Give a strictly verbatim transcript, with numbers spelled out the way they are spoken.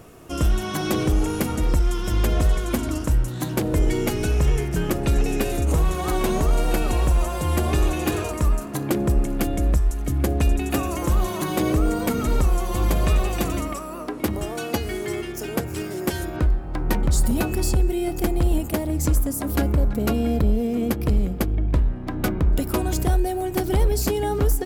Știam că și în prietenie chiar există suflete pereche. Te cunoșteam de multă vreme și n-am vrut să